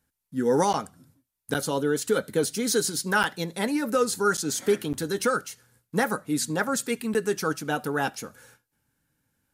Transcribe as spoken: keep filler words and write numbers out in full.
you are wrong. That's all there is to it, because Jesus is not in any of those verses speaking to the church. Never. He's never speaking to the church about the rapture.